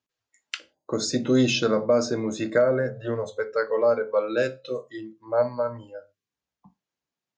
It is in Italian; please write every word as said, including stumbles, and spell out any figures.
Costituisce la base musicale di uno spettacolare balletto in "Mamma Mia!